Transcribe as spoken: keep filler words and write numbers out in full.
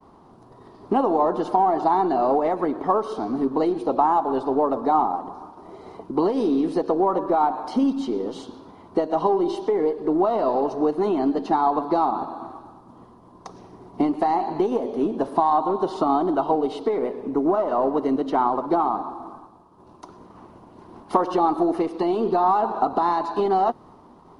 In other words, as far as I know, every person who believes the Bible is the Word of God believes that the Word of God teaches that the Holy Spirit dwells within the child of God. In fact, deity, the Father, the Son, and the Holy Spirit dwell within the child of God. First John four fifteen, God abides in us